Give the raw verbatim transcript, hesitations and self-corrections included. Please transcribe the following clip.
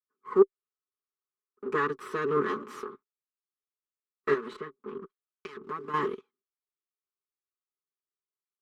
fu Garza Lorenzo. Översättning Ebba Berg.